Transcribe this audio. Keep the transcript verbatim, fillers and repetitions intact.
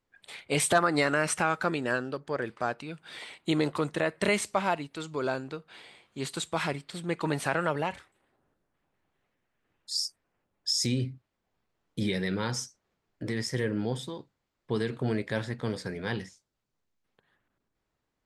Esta mañana estaba caminando por el patio y me encontré a tres pajaritos volando y estos pajaritos me comenzaron a hablar. S- Sí, y además debe ser hermoso poder comunicarse con los animales.